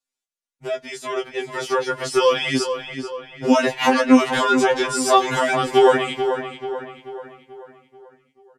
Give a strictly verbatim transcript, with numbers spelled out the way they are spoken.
that these sort of infrastructure facilities would have to have contacted some kind of authority.